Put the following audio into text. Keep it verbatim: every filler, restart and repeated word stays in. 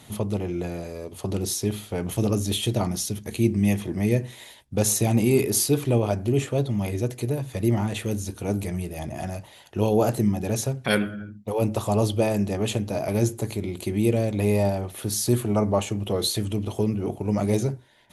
بفضل ال بفضل الصيف، بفضل قصدي الشتاء عن الصيف اكيد مية في المية. بس يعني ايه، الصيف لو هديله شويه مميزات كده فليه معاه شويه ذكريات جميله. يعني انا اللي هو وقت المدرسه، حلو. لو انت خلاص بقى انت يا باشا، انت اجازتك الكبيره اللي هي في الصيف، الاربع شهور بتوع الصيف دول بتاخدهم بيبقوا كلهم اجازه.